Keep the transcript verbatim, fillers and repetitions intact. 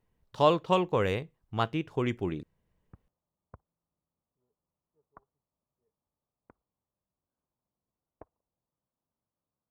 থলথল কৰে মাটিত সৰি পৰিল